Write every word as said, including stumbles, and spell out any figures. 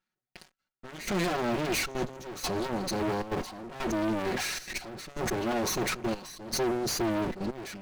剩下的列车都是合作，则由庞巴迪与长春主要货车的合资公司与人力生